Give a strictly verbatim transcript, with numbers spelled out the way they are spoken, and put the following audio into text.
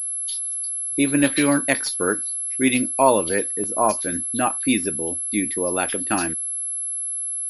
Even if you're an expert, reading all of it is often not feasible due to a lack of time.